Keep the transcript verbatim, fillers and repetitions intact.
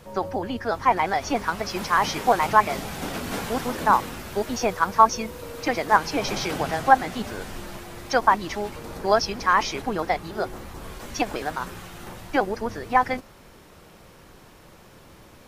总部立刻派来了县堂的巡查使过来抓人。吴屠子道：“不必县堂操心，这忍浪确实是我的关门弟子。”这话一出，罗巡查使不由得一愕：“见鬼了吗？这吴屠子压根……